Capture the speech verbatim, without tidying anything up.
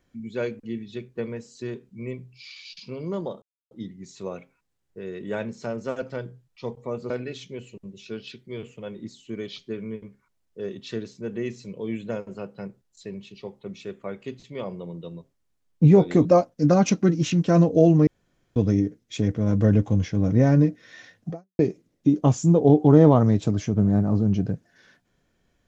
güzel gelecek demesinin şununla mı ilgisi var? Ee, yani sen zaten çok fazla yerleşmiyorsun, dışarı çıkmıyorsun, hani iş süreçlerinin e, içerisinde değilsin. O yüzden zaten senin için çok da bir şey fark etmiyor anlamında mı? Yok Öyle yok daha, daha çok böyle iş imkanı olmayı dolayı şey yapıyorlar, böyle konuşuyorlar. Yani ben de aslında o, oraya varmaya çalışıyordum yani az önce de.